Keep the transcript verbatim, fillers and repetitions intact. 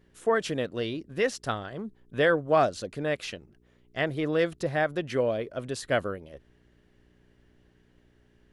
Fortunately, this time, there was a connection, and he lived to have the joy of discovering it.